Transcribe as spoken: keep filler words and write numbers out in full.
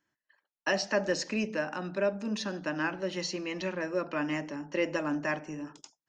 Ha estat descrita en prop d'un centenar de jaciments arreu del planeta, tret de l'Antàrtida.